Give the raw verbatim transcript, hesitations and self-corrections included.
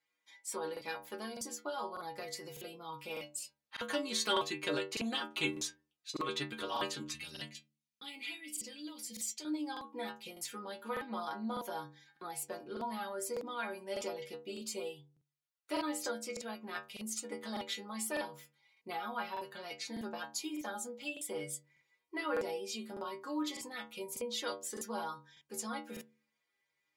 So I look out for those as well when I go to the flea market. How come you started collecting napkins? It's not a typical item to collect. I inherited a lot of stunning old napkins from my grandma and mother, and I spent long hours admiring their delicate beauty. Then I started to add napkins to the collection myself. Now I have a collection of about two thousand pieces. Nowadays you can buy gorgeous napkins in shops as well, but I prefer